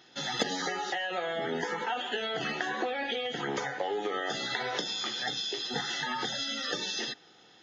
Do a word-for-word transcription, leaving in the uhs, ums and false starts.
ever after work is over.